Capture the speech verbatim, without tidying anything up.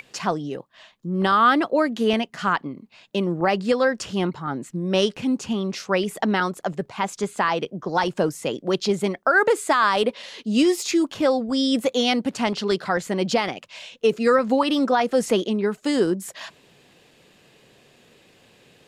tell you, non-organic cotton in regular tampons may contain trace amounts of the pesticide glyphosate, which is an herbicide used to kill weeds and potentially carcinogenic. If you're avoiding glyphosate in your foods,